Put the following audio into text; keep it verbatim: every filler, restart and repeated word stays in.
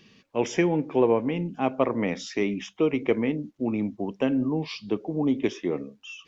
El seu enclavament ha permès ser històricament un important nus de comunicacions.